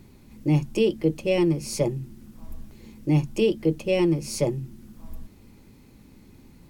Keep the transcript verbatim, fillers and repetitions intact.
Nahdi Gutierrez-Sen. Nahdi Gutierrez-Sen.